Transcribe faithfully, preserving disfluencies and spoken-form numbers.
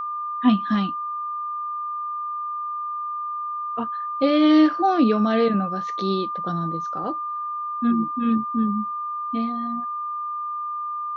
はいはい。あ、えー、本読まれるのが好きとかなんですか？うんうんうん。えー、